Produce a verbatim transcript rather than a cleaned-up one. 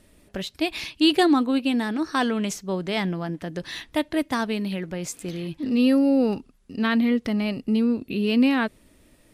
ಪ್ರಶ್ನೆ, ಈಗ ಮಗುವಿಗೆ ನಾನು ಹಾಲು ಉಣಿಸಬಹುದೇ ಅನ್ನುವಂಥದ್ದು. ಡಾಕ್ಟ್ರೆ, ತಾವೇನು ಹೇಳಿ ಬಯಸ್ತೀರಿ? ನೀವು ನಾನು ಹೇಳ್ತೇನೆ, ನೀವು ಏನೇ